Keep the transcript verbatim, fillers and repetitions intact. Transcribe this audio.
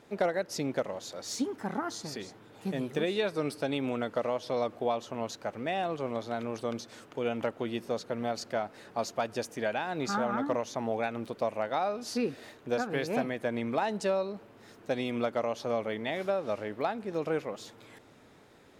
Hem carregat cinc carrosses. Cinc carrosses? Sí. Entre elles doncs, tenim una carrossa a la qual són els carmels, on els nanos doncs, poden recollir tots els carmels que els patges tiraran i serà ah. una carrossa molt gran amb tots els regals. Sí, després també tenim l'Àngel, tenim la carrossa del Rei Negre, del Rei Blanc i del Rei Ros.